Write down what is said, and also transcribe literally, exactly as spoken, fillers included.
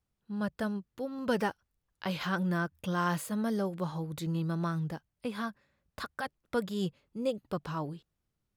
ꯃꯇꯝ ꯄꯨꯝꯕꯗ ꯑꯩꯍꯥꯛꯅ ꯀ꯭ꯂꯥꯁ ꯑꯃ ꯂꯧꯕ ꯍꯧꯗ꯭ꯔꯤꯉꯩ ꯃꯃꯥꯡꯗ ꯑꯩꯍꯥꯛ ꯊꯀꯠꯄꯒꯤ ꯅꯤꯛꯄ ꯐꯥꯎꯢ ꯫